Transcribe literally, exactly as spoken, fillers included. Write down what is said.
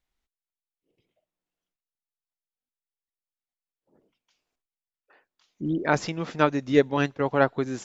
E assim no final do dia é bom a gente procurar coisas